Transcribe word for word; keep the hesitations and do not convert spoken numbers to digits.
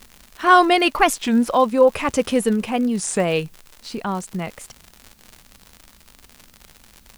How many questions of your catechism can you say? She asked next.